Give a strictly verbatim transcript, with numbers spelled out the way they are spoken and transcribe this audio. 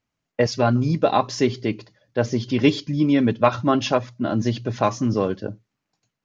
Es war nie beabsichtigt, dass sich die Richtlinie mit Wachmannschaften an sich befassen sollte.